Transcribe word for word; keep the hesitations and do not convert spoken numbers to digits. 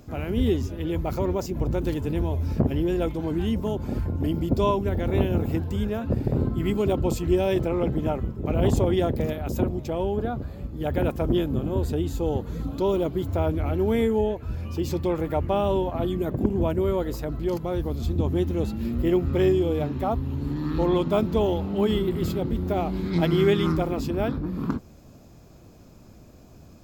Para mí es el embajador más importante que tenemos a nivel del automovilismo. Me invitó a una carrera en Argentina y vimos la posibilidad de traerlo al Pinar. Para eso había que hacer mucha obra y acá la están viendo, ¿no? Se hizo toda la pista a nuevo, se hizo todo el recapado, hay una curva nueva que se amplió más de cuatrocientos metros, que era un predio de ANCAP. Por lo tanto, hoy es una pista a nivel internacional.